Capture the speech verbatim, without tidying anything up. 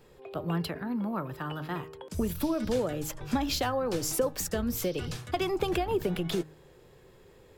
but want to earn more with Olivette. With four boys, my shower was Soap Scum City. I didn't think anything could keep...